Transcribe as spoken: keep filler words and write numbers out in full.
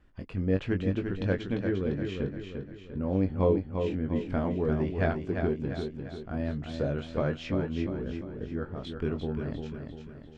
I commit her to the protection of your ladyship, and only hope she may be found worthy half the goodness I am satisfied she will meet with at your hospitable mansion.